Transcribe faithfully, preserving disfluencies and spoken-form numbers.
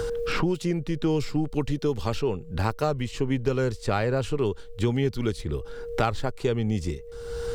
সুচিন্তিত সুপঠিত ভাষণ ঢাকা বিশ্ববিদ্যালয়ের চায়ের আসরও জমিয়ে তুলেছিল, তার সাক্ষী আমি নিজে।